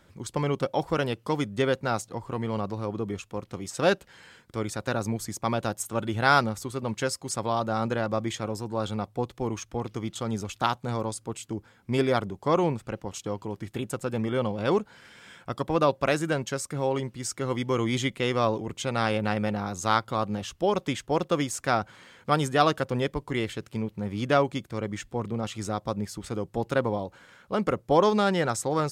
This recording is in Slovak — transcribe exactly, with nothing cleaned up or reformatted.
Už spomenuté ochorenie covid devätnásť ochromilo na dlhé obdobie športový svet, ktorý sa teraz musí spamätať z tvrdých rán. V susednom Česku sa vláda Andreja Babiša rozhodla, že na podporu športu vyčlení zo štátneho rozpočtu miliardu korún, v prepočte okolo tých tridsaťsedem miliónov eur. Ako povedal prezident Českého olympijského výboru Jiří Kejval, určená je najmä na základné športy, športovíska. No ani zďaleka to nepokrie všetky nutné výdavky, ktoré by šport u našich západných susedov potreboval. Len pre porovnanie na Slovensku